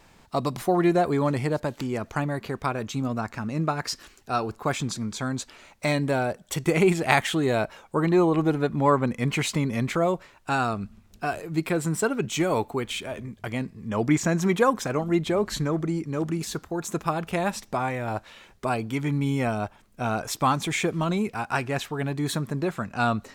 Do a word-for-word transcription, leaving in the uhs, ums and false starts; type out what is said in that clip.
Uh, but before we do that, we want to hit up at the uh, primarycarepod at gmail dot com inbox uh, with questions and concerns. And uh, today's actually, a, we're going to do a little bit of it more of an interesting intro um, uh, because instead of a joke, which, uh, again, nobody sends me jokes. I don't read jokes. Nobody nobody supports the podcast by uh, by giving me uh, uh, sponsorship money. I, I guess we're going to do something different. Um,